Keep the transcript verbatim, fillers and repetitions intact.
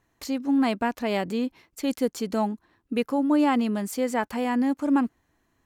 श्री बुंनाय बाथ्रायादि सैथोथि दं, बेखौ मैयानि मोनसे जाथायानो फोरमान